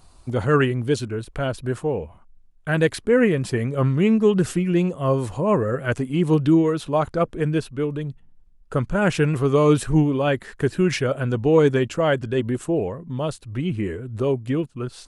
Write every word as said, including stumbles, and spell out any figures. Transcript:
The hurrying visitors passed before, and experiencing a mingled feeling of horror at the evil-doers locked up in this building, compassion for those who, like Katusha and the boy they tried the day before, must be here, though guiltless,